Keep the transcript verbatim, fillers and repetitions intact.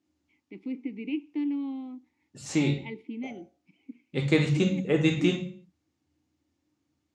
Te fuiste directo a lo, al, Sí, al final. es que es distin- es distin-